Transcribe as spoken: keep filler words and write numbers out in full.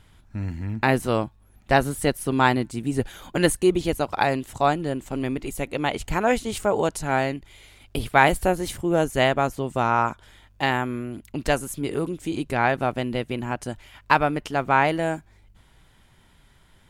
Mhm. Also, das ist jetzt so meine Devise. Und das gebe ich jetzt auch allen Freundinnen von mir mit. Ich sage immer, ich kann euch nicht verurteilen. Ich weiß, dass ich früher selber so war. Ähm, und dass es mir irgendwie egal war, wenn der wen hatte. Aber mittlerweile